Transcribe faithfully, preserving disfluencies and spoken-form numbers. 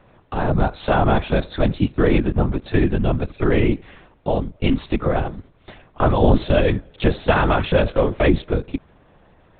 I am at Sam Ashurst twenty-three, the number two, the number three on Instagram. I'm also just Sam Ashurst on Facebook.